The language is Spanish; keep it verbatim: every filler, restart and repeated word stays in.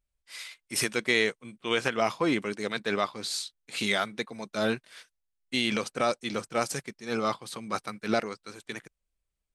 Y siento que tú ves el bajo y prácticamente el bajo es gigante como tal y los, tra- y los trastes que tiene el bajo son bastante largos, entonces tienes que